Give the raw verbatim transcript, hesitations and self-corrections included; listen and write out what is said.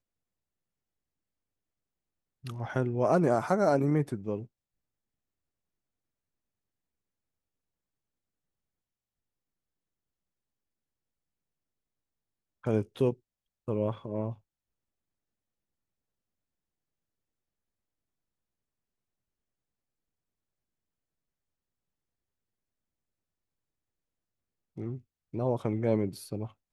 حلو، أني حاجة أنيميتد برضه. كانت توب صراحة، اه. مم. لا هو كان جامد الصراحة.